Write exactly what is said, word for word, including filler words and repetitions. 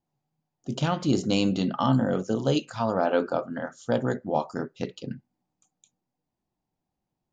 The county is named in honor of the late Colorado Governor Frederick Walker Pitkin.